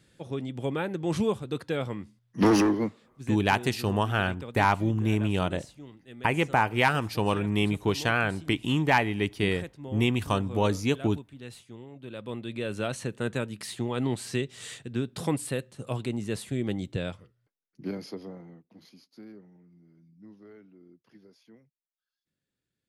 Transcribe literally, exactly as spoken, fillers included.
رونی برومن. bonjour دکتر. دولت شما هم دووم نمیاره. اگه بقیه هم شما رو نمیکشن به این دلیله که نمیخوان بازی قد... de la bande de Gaza cette interdiction annoncée de trente-sept organisations humanitaires. Bien, ça va consister en une nouvelle privation